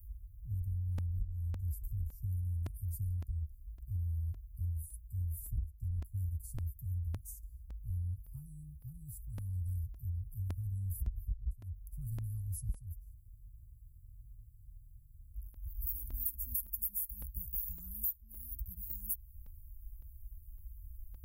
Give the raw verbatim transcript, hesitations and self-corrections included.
whether we're really this kind of shining example uh, of of sort of democratic self-governance. Um, how do you how do you square all that, and, and how do you sort of, sort of analysis of? I think Massachusetts is a state that has led, it has